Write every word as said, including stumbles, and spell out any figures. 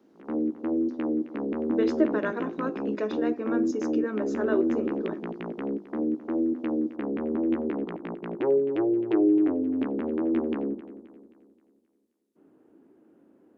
Beste paragrafoak ikasleak eman zizkidan bezala utzi nituen.